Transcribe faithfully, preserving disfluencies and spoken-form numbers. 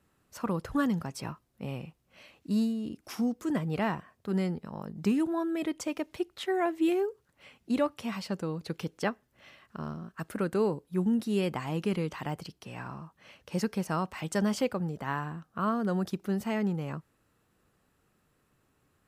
서로 통하는 거죠. 예. 이 구뿐 아니라 또는 어, Do you want me to take a picture of you? 이렇게 하셔도 좋겠죠? 어, 앞으로도 용기의 날개를 달아드릴게요. 계속해서 발전하실 겁니다. 아, 너무 기쁜 사연이네요.